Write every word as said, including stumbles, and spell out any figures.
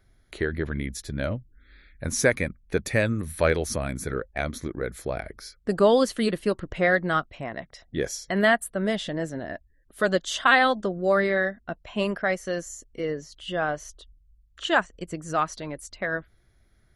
caregiver needs to know. And second, the ten vital signs that are absolute red flags. The goal is for you to feel prepared, not panicked. Yes. And that's the mission, isn't it? For the child, the warrior, a pain crisis is just, just, it's exhausting, it's terrifying.